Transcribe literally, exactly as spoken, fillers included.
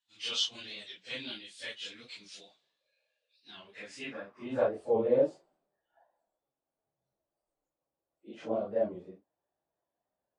just only depending on the effect you're looking for. Now we can see that these are the four layers. Each one of them is